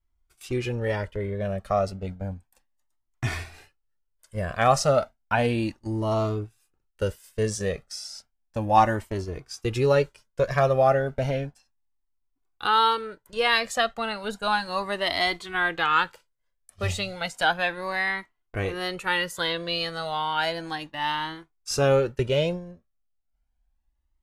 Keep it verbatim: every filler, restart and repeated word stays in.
fusion reactor, you're gonna cause a big boom. Yeah, I also I love the physics, the water physics. Did you like the, how the water behaved? Um, yeah, except when it was going over the edge in our dock, pushing my stuff everywhere, right, and then trying to slam me in the wall. I didn't like that. So the game